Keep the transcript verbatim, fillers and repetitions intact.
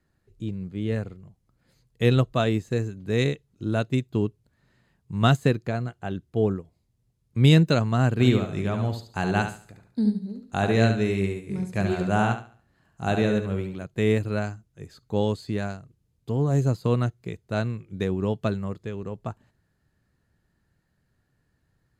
invierno en los países de latitud más cercana al polo. Mientras más arriba, arriba digamos, digamos Alaska, uh-huh. área de más Canadá, frío. área de Nueva Inglaterra, Escocia, todas esas zonas que están de Europa, al norte de Europa,